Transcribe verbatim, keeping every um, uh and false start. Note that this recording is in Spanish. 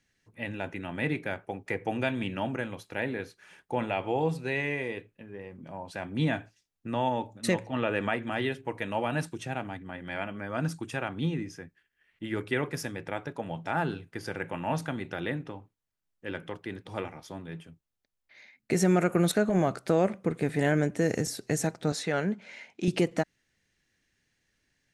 en Latinoamérica, pon- que pongan mi nombre en los trailers, con la voz de, de- o sea, mía, no, Sí, no con la de Mike Myers, porque no van a escuchar a Mike Myers, me van, me van a escuchar a mí, dice. Y yo quiero que se me trate como tal, que se reconozca mi talento. El actor tiene toda la razón, de hecho. que se me reconozca como actor, porque finalmente es, es actuación, y que